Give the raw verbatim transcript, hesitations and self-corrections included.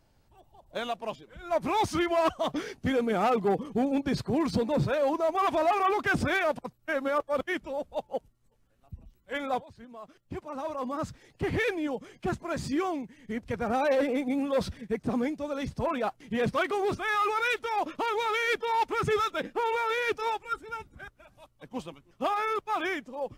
En la próxima. En la próxima. Pídeme algo, un, un discurso, no sé, una mala palabra, lo que sea. Pídeme, Alvarito. En la próxima. Qué palabra más, qué genio, qué expresión y quedará en, en los estamentos de la historia. Y estoy con usted, Alvarito. Alvarito, presidente. Alvarito, presidente. Escúchame. Alvarito.